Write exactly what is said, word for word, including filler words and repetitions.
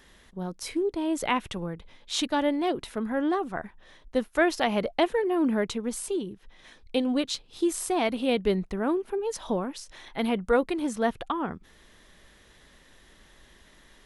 Well, two days afterward, she got a note from her lover, the first I had ever known her to receive, in which he said he had been thrown from his horse and had broken his left arm.